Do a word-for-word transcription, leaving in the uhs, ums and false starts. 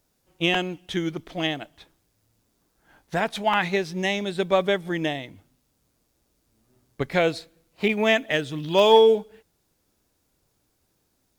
into the planet. That's why his name is above every name. Because he went as low